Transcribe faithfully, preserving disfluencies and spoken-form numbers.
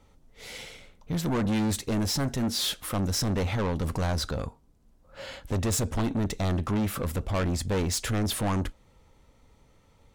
Here's the word used in a sentence from the Sunday Herald of Glasgow. The disappointment and grief of the party's base transformed